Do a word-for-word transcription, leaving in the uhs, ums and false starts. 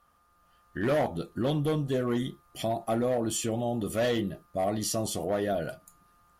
Lord Londonderry prend alors le surnom de Vane par licence royale.